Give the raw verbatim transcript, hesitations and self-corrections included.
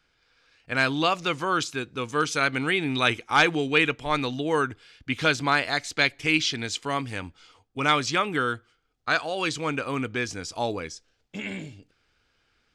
And I love the verse, that the verse that I've been reading, like, I will wait upon the Lord because my expectation is from him. When I was younger, I always wanted to own a business, always.